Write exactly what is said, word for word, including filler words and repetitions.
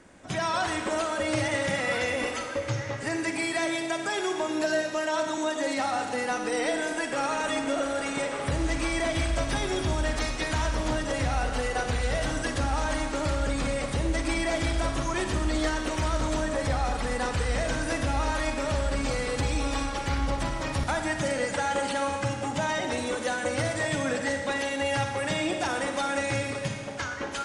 प्यार गोरिए जिंदगी रही तो तेनू बंगले बना दूं अजे यार तेरा बेरोजगार गोरिए जिंदगी रही तो तेनू सोने च चढ़ा दूं अजे यार तेरा बेरोजगार गोरिए जिंदगी रही तो पूरी दुनिया घुमा दूं अजे यार तेरा बेरोजगार गोरिए नी अजे तेरे सारे शौक पुगाए नहीं हो जाने अजे उलझे पे ने अपने ही ताने बाने